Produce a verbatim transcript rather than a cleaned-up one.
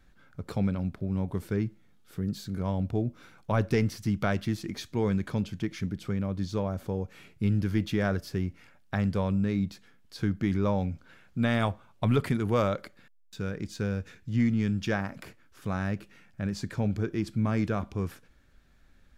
a comment on pornography, for example. Identity badges, exploring the contradiction between our desire for individuality and our need to belong. Now, I'm looking at the work. It's a, it's a Union Jack flag, and it's a comp it's made up of